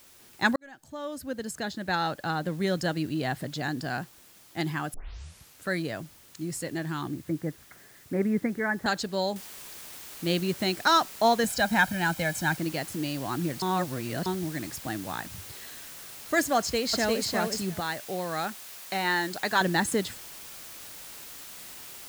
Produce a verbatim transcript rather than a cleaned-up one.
And we're going to close with a discussion about uh, the real W E F agenda and how it's for you. You sitting at home, you think it's, maybe you think you're untouchable. Maybe you think, oh, all this stuff happening out there, it's not going to get to me. Well, I'm here to talk real. We're going to explain why. First of all, today's show today's is brought show to you by Aura. And I got a message